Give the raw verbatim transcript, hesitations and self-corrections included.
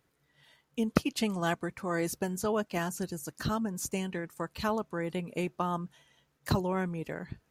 In teaching laboratories, benzoic acid is a common standard for calibrating a bomb calorimeter.